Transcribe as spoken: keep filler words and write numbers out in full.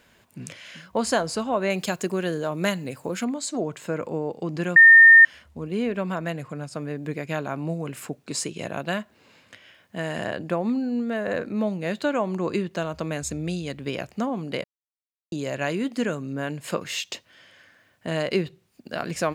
Mm. Och sen så har vi en kategori av människor som har svårt för att, att drömma. Och det är ju de här människorna som vi brukar kalla målfokuserade. De, många av dem då, utan att de ens är medvetna om det, är ju drömmen först. Ut, liksom,